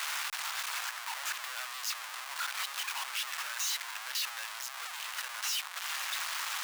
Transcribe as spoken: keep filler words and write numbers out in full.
Une confédéralisme démocratique rejette ainsi le nationalisme et l'État-nation.